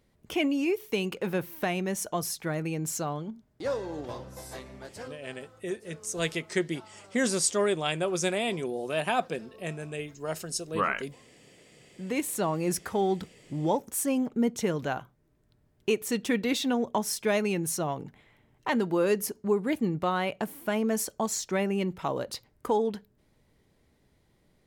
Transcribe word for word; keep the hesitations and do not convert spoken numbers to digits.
Can you think of a famous Australian song? Yo, and it, it, it's like it could be, here's a storyline that was an annual that happened, and then they reference it later. Right. They... This song is called Waltzing Matilda. It's a traditional Australian song, and the words were written by a famous Australian poet called